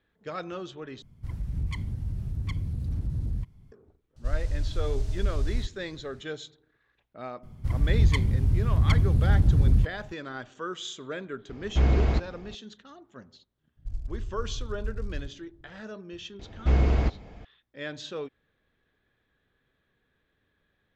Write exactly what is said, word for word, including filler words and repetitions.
God knows what he's right? And so, you know, these things are just uh, amazing. And, you know, I go back to when Kathy and I first surrendered to missions. It was at a missions conference. We first surrendered to ministry at a missions conference. And so